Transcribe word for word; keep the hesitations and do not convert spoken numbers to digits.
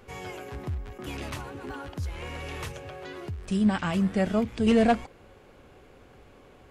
Tina ha interrotto il racconto.